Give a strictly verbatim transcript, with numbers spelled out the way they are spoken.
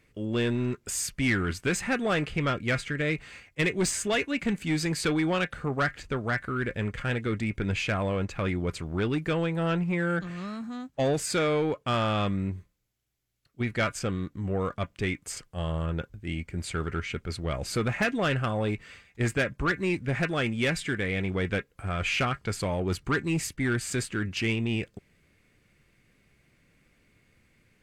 Lynn Spears. This headline came out yesterday, and it was slightly confusing, so we want to correct the record and kind of go deep in the shallow and tell you what's really going on here. Mm-hmm. Also, um, we've got some more updates on the conservatorship as well. So the headline, Holly, is that Britney, the headline yesterday anyway, that uh, shocked us all was Britney Spears' sister Jamie